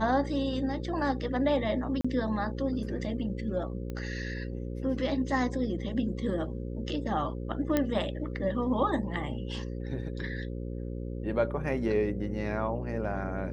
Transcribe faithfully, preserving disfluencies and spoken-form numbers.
Ờ, thì nói chung là cái vấn đề đấy nó bình thường mà, tôi thì tôi thấy bình thường. Tôi với anh trai tôi thì thấy bình thường, cái kiểu vẫn vui vẻ, vẫn cười hô hố hàng ngày. Vậy bà có hay về về nhà không hay là